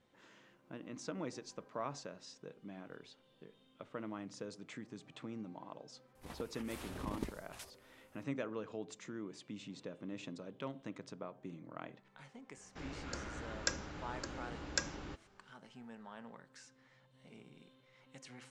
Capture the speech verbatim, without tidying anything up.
In some ways, it's the process that matters. A friend of mine says the truth is between the models. So it's in making contrasts. And I think that really holds true with species definitions. I don't think it's about being right. I think a species is a byproduct of how the human mind works. A, it's a